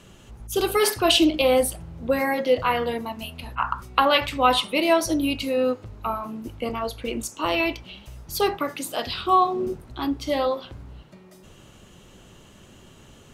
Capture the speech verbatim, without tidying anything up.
So the first question is, where did I learn my makeup? I, I like to watch videos on YouTube, um, then I was pretty inspired, so I practiced at home until